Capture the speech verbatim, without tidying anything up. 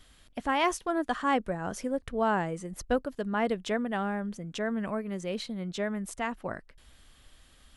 If I asked one of the highbrows, he looked wise and spoke of the might of German arms and German organization and German staff work.